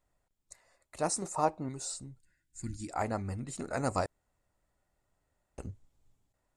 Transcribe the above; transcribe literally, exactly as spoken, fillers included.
Klassenfahrten müssen von je einer männlichen und einer weiblichen werden.